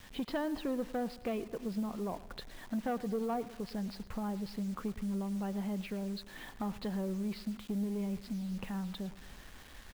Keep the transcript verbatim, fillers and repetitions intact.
She turned through the first gate that was not locked, and felt a delightful sense of privacy in creeping along by the hedgerows after her recent humiliating encounter.